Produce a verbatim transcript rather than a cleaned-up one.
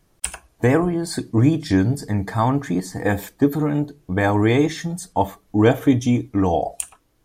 Various regions and countries have different variations of refugee law.